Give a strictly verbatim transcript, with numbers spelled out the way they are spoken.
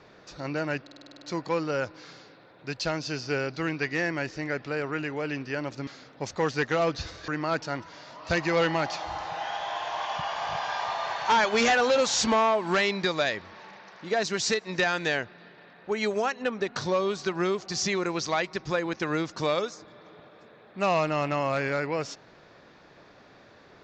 And then I took all the the chances uh, during the game. I think I played really well in the end of the. Of course, the crowd very much, and thank you very much. All right, we had a little small rain delay. You guys were sitting down there. Were you wanting them to close the roof to see what it was like to play with the roof closed? No, no, no. I, I was.